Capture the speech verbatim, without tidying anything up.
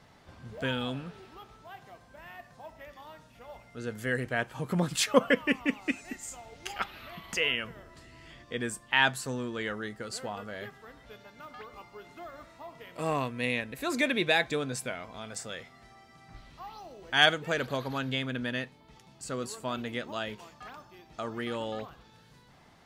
Boom. Like a bad Pokemon choice. It was a very bad Pokemon choice. God damn. It is absolutely a Rico Suave. Oh man, it feels good to be back doing this though, honestly. I haven't played a Pokemon game in a minute, so it's fun to get like a real